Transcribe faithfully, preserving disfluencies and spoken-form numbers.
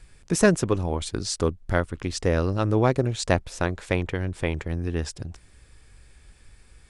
The sensible horses stood perfectly still, and the waggoner's steps sank fainter and fainter in the distance.